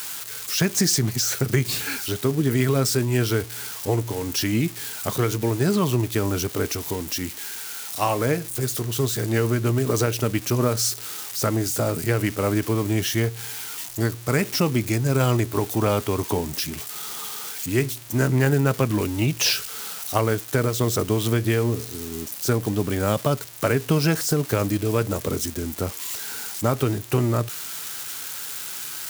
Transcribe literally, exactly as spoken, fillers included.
Všetci si mysleli, že to bude vyhlásenie, že on končí, akorát, že bolo nezrozumiteľné, že prečo končí. Ale vec, ktorú som si ja neuvedomil a začína byť čoraz, sa mi zdá, javí pravdepodobnejšie, prečo by generálny prokurátor končil. Je, na, mňa nenapadlo nič, ale teraz som sa dozvedel celkom dobrý nápad, pretože chcel kandidovať na prezidenta. Na to, to, na,